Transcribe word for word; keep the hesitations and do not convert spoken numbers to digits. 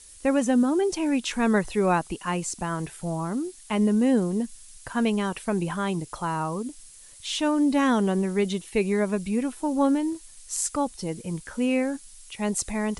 There was a momentary tremor throughout the ice-bound form, and the moon, coming out from behind a cloud, shone down on the rigid figure of a beautiful woman sculpted in clear, transparent